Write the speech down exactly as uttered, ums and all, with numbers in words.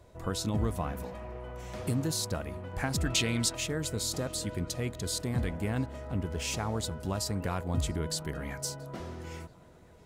Personal Revival. In this study, Pastor James shares the steps you can take to stand again under the showers of blessing God wants you to experience.